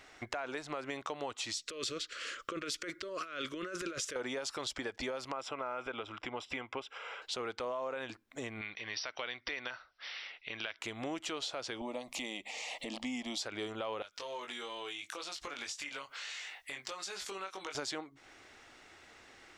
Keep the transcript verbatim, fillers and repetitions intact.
más bien como chistosos, con respecto a algunas de las teorías conspirativas más sonadas de los últimos tiempos, sobre todo ahora en, el, en, en esta cuarentena, en la que muchos aseguran que el virus salió de un laboratorio y cosas por el estilo. Entonces fue una conversación